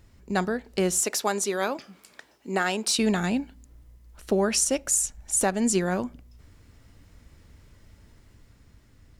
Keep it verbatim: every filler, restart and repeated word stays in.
number is six one zero, nine two nine, four six seven zero.